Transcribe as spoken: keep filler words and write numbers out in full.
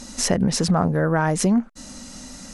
said Missus Munger, rising.